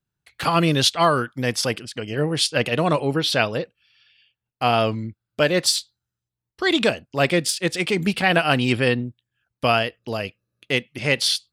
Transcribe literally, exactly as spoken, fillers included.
communist art, and it's like it's like you're over, like I don't want to oversell it, um, but it's pretty good. Like it's it's it can be kind of uneven, but like it hits